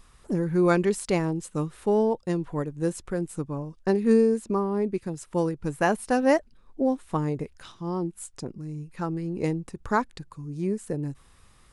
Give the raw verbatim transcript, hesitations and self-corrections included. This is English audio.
who understands the full import of this principle and whose mind becomes fully possessed of it will find it constantly coming into practical use in it.